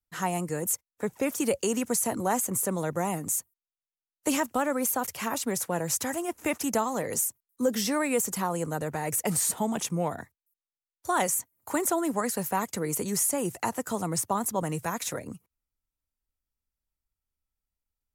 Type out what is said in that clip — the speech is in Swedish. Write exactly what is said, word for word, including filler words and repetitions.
high-end goods for fifty to eighty percent less than similar brands. They have buttery soft cashmere sweaters starting at fifty dollars, luxurious Italian leather bags, and so much more. Plus, Quince only works with factories that use safe, ethical, and responsible manufacturing.